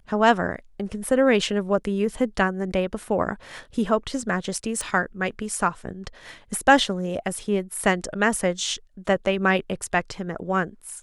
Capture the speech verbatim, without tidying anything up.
However, in consideration of what the youth had done the day before, he hoped His Majesty's heart might be softened, especially as he had sent a message that they might expect him at once.